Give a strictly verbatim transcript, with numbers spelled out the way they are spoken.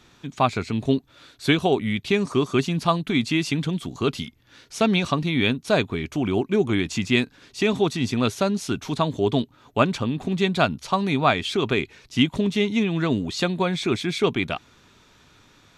发射升空，随后与天河核心舱对接形成组合体。三名航天员在轨驻留六个月期间，先后进行了三次出舱活动，完成空间站舱内外设备及空间应用任务相关设施设备的